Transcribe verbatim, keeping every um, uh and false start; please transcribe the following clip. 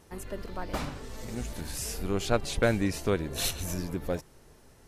Pentru balet? Nu știu, vreo șaptesprezece ani de istorie, de zici de pas.